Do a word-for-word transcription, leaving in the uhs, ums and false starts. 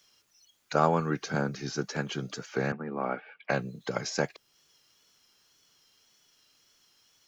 Darwin returned his attention to family life and dissecting